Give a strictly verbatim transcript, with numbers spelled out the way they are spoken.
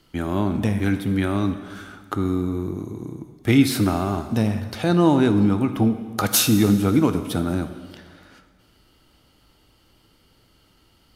네. 예를 들면 그 베이스나 네. 테너의 음역을 동, 같이 연주하기는 어렵잖아요.